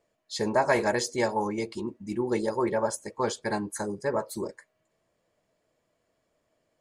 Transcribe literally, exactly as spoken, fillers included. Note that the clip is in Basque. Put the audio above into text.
Sendagai garestiago horiekin diru gehiago irabazteko esperantza dute batzuek.